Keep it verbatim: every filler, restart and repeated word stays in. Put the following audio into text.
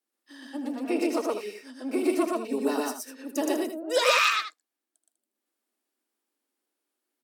I'm going to trouble you. I'm going to trouble you. Well, we've done it.